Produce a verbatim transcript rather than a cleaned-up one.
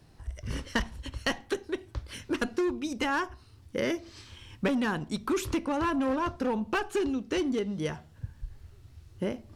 Batu bida, eh? Baina ikusteko da nola trompatzen duten jendea. Eh?